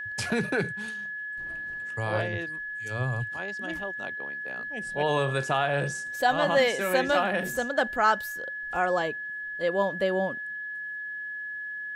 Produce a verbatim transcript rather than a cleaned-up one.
Try. Why is, yeah. Why is my health not going down? All of the tires. Some oh, of the so some of tires. some of the props are like they won't they won't